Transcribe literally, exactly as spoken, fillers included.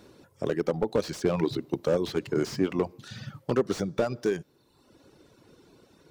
a la que tampoco asistieron los diputados, hay que decirlo. Un representante